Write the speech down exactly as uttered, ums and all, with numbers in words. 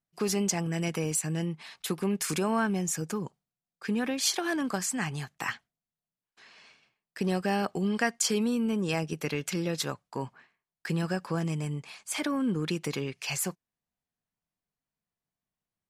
꾸준 장난에 대해서는 조금 두려워하면서도 그녀를 싫어하는 것은 아니었다. 그녀가 온갖 재미있는 이야기들을 들려주었고 그녀가 고안해낸 새로운 놀이들을 계속